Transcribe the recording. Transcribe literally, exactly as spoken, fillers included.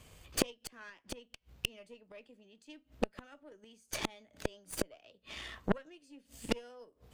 take time, take, you know, take a break if you need to, but come up with at least ten things today. What makes you feel